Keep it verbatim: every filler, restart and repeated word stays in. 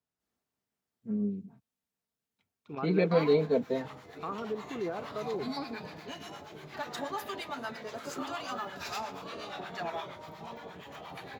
हुँ। तुम्हारे ठीक है, फिर लाइक यही करते हैं। हाँ, हाँ, बिल्कुल यार करो। 그러니까 전화 소리만 나면 내가 진절이가 나는 거야. 뭔지 알아?